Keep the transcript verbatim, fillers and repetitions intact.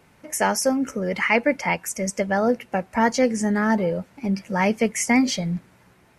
Projects also include HyperText as developed by Project Xanadu and Life Extension.